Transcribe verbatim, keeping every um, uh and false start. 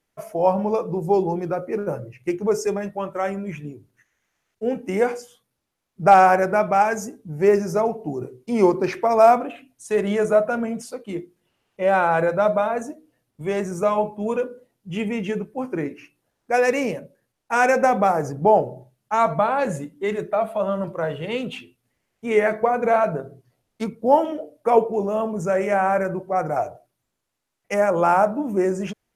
a fórmula do volume da pirâmide. O que, que você vai encontrar aí nos livros? Um terço da área da base vezes a altura. Em outras palavras, seria exatamente isso aqui. É a área da base vezes a altura dividido por três. Galerinha, área da base. Bom, a base, ele está falando para a gente que é quadrada. E como calculamos aí a área do quadrado? É lado vezes